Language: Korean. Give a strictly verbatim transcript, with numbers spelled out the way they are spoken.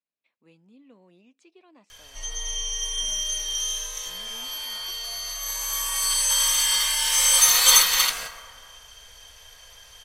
웬일로 일찍 일어났어요. 딸한테 오늘은